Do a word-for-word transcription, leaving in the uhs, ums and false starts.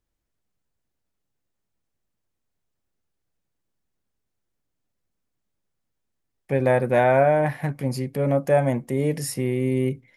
Pues la verdad, al principio no te voy a mentir, sí.